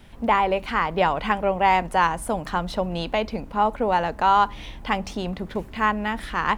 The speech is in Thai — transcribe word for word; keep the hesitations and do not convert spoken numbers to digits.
ได้เลยค่ะเดี๋ยวทางโรงแรมจะส่งคำชมนี้ไปถึงพ่อครัวแล้วก็ทางทีมทุกๆท่านนะคะ